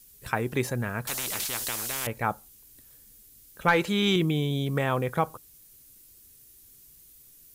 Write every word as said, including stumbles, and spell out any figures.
ไขปริศนาคดีอาชญากรรมได้ครับใครที่มีแมวในครอบ